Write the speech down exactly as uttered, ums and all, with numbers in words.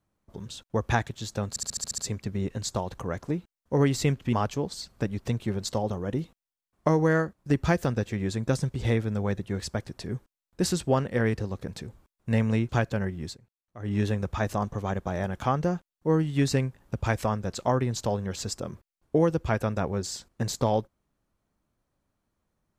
problems where packages don't seem to be installed correctly, or where you seem to be modules that you think you've installed already, or where the Python that you're using doesn't behave in the way that you expect it to. This is one area to look into, namely, Python are you using? Are you using the Python provided by Anaconda, or are you using the Python that's already installed in your system, or the Python that was installed